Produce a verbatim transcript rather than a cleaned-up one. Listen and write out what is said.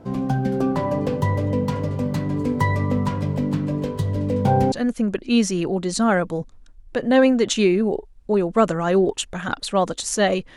Anything but easy or desirable, but knowing that you, or your brother I ought perhaps rather to say,